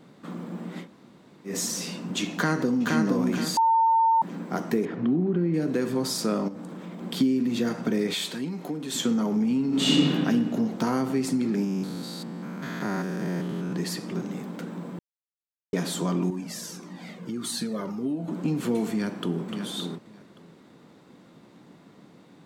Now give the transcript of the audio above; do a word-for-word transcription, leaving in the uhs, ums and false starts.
Esse de cada um de nós a ternura e a devoção que Ele já presta incondicionalmente a incontáveis milênios desse planeta. E a sua luz e o seu amor envolvem a todos.